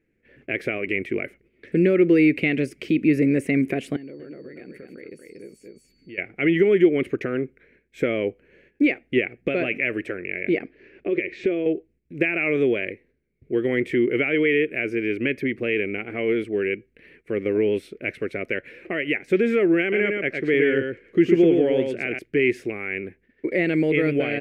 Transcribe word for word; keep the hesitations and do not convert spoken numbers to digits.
Exile, gain two life. Notably, you can't just keep using the same fetch land over and over again for free. Yeah, I mean, you can only do it once per turn, so... Yeah. Yeah, but, but like every turn, yeah, yeah. Yeah. Okay, so that out of the way, we're going to evaluate it as it is meant to be played and not how it is worded for the rules experts out there. All right, yeah, so this is a Ramming Up Excavator, Crucible of Worlds at its baseline. And a Muldroth